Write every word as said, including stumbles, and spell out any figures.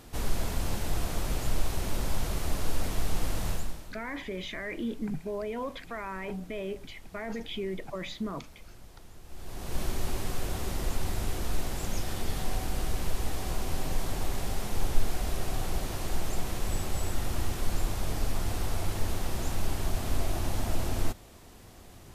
Garfish are eaten boiled, fried, baked, barbecued, or smoked.